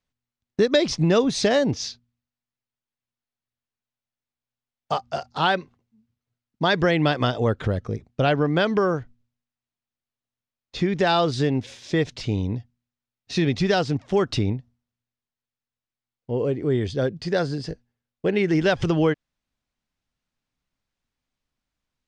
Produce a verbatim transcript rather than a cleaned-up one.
It makes no sense. Uh, I'm, my brain might not work correctly, but I remember two thousand fifteen, excuse me, two thousand fourteen. Well, what years? Uh, two thousand. When he, he left for the war.